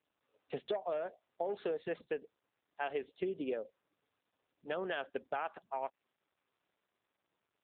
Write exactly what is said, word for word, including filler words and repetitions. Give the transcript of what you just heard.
His daughter also assisted at his studio, known as the Bath Art